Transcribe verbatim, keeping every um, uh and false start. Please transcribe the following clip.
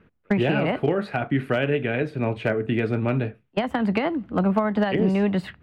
Appreciate yeah, of it. course. Happy Friday, guys, and I'll chat with you guys on Monday. Yeah, sounds good. Looking forward to that Cheers. new description.